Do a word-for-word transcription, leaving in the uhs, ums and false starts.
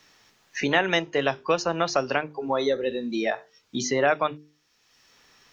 Finalmente las cosas no saldrán como ella pretendía, y será